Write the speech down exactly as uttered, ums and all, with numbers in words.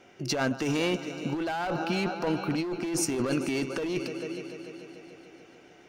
जानते हैं गुलाब की पंखुड़ियों के सेवन के तरीके।